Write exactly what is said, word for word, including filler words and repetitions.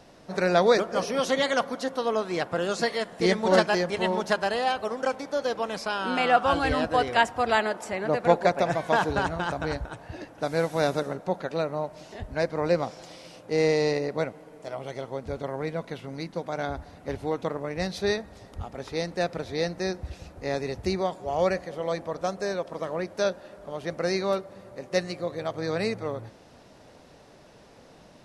entre la web. Lo, lo suyo sería que lo escuches todos los días, pero yo sé que tienes mucha, ta tienes mucha tarea. Con un ratito te pones a... Me lo pongo en un podcast por la noche, no los te preocupes. Los podcasts están más fáciles, ¿no? También, también lo puedes hacer con el podcast, claro, no, no hay problema. Eh, bueno, tenemos aquí al Juventud de Torremolinos, que es un hito para el fútbol torremolinense, a presidentes, a presidentes, eh, a directivos, a jugadores, que son los importantes, los protagonistas, como siempre digo, el, el técnico que no ha podido venir, pero...